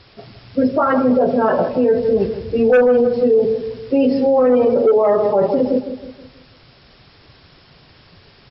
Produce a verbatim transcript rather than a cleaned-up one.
respondent does not appear to be willing to be sworn in or participate